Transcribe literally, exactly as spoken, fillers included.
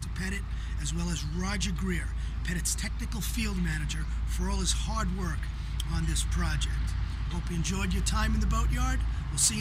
Pettit, as well as Roger Greer, Pettit's technical field manager, for all his hard work on this project. Hope you enjoyed your time in the boatyard. We'll see you